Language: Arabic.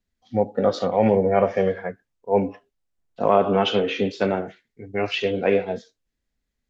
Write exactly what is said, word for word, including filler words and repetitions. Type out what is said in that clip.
ممكن أصلا عمره ما يعرف يعمل حاجة. عمره لو قعد من عشرة لعشرين سنة ما بيعرفش يعمل أي حاجة.